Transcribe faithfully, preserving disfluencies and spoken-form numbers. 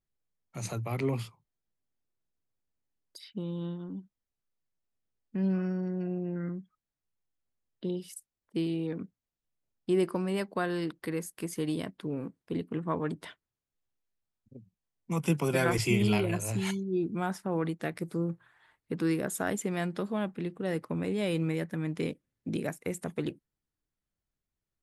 a salvarlos. Sí. Mm, este, ¿y de comedia cuál crees que sería tu película favorita? No te podría Pero decir la así, verdad. así más favorita que tú, que tú digas, ay, se me antoja una película de comedia e inmediatamente digas esta película.